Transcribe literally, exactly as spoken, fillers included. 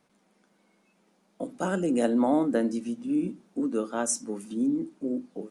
On parle également d'individus ou de races bovines ou autres.